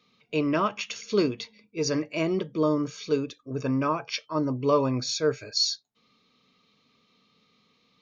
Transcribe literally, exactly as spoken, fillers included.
A notched flute is an end-blown flute with a notch on the blowing surface.